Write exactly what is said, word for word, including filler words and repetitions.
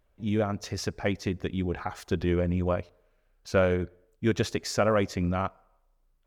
you anticipated that you would have to do anyway. So you're just accelerating that.